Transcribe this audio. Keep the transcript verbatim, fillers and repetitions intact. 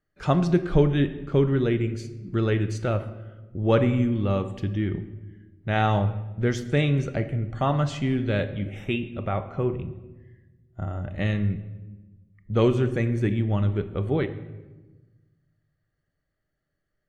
Comes to code, code relating, related stuff, what do you love to do? Now, there's things I can promise you that you hate about coding. Uh, and those are things that you want to avoid.